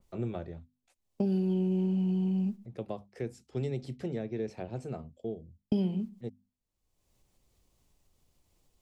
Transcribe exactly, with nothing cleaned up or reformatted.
맞는 말이야. 음, 그러니까 막 그 본인의 깊은 이야기를 잘 하진 않고 음,